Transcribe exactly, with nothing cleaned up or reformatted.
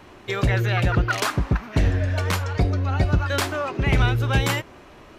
वो कैसे आएगा बताओ। दोस्तों अपने हिमांशु भाई हैं।